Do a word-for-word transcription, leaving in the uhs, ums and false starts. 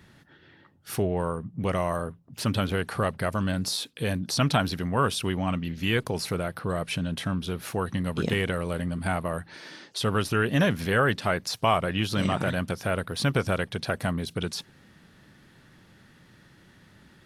for what are sometimes very corrupt governments, and sometimes even worse, we want to be vehicles for that corruption in terms of forking over yeah. data or letting them have our servers. They're in a very tight spot. I usually am not that empathetic or sympathetic to tech companies, but it's